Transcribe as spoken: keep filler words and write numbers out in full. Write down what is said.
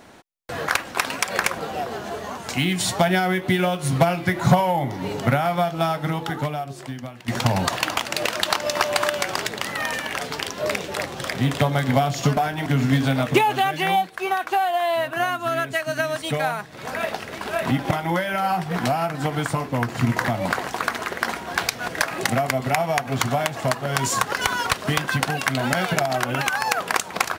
I wspaniały pilot z Baltic Home. Brawa dla grupy kolarskiej Baltic Home. I Tomek Waszczuk, już widzę na prowadzeniu. Piotr Andrzejewski na czele, brawo dla tego zawodnika. I Panuela bardzo wysoko wśród panów. Brawa, brawa, proszę Państwa, to jest pięć i pół kilometra, ale